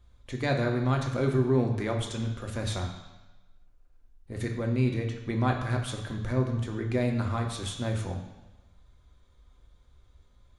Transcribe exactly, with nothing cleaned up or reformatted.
Together we might have overruled the obstinate professor. If it were needed, we might perhaps have compelled him to regain the heights of Snowfall.